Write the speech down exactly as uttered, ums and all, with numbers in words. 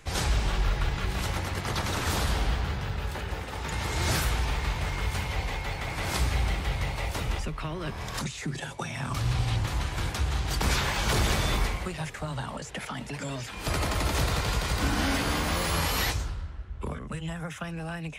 So call it. We shoot that way out. We have twelve hours to find the girls. Or we never find the line again.